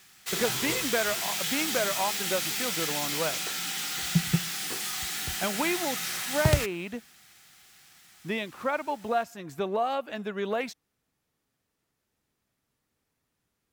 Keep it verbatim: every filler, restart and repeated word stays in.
Because being better, being better often doesn't feel good along the way. And we will trade the incredible blessings, the love and the relationship